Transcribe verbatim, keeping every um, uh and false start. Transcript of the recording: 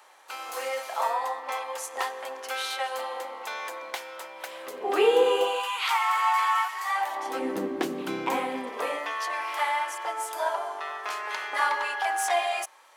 With almost nothing to show, we have left you, and winter has been slow. Now we can say